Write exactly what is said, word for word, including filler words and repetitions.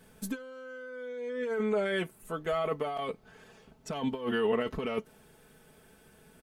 And I forgot about Tom Bogert when I put out